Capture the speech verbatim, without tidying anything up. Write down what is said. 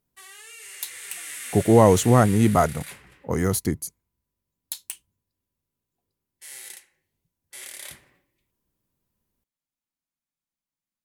Cocoa House wà ní Ìbàdàn, Ọ̀yọ́ State.